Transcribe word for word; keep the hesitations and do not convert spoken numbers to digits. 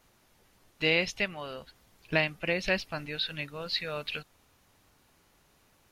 De este modo, la empresa expandió su negocio a otros mercados.